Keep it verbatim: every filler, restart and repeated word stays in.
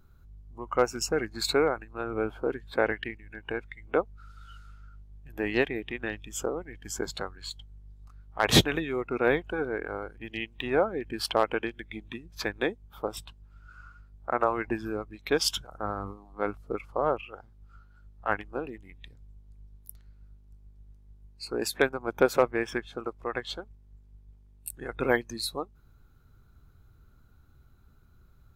Blue Cross is a registered animal welfare charity in United Kingdom. In the year eighteen ninety-seven, it is established. Additionally, you have to write uh, in India, it is started in Guindy, Chennai first, and now it is the biggest uh, welfare for uh, animal in India. So, explain the methods of asexual reproduction. We have to write this one.